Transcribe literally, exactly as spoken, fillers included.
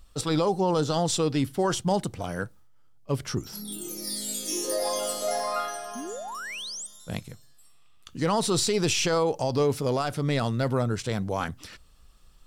Leslie Lockwell is also the force multiplier of truth. Thank you. You can also see the show, although for the life of me, I'll never understand why.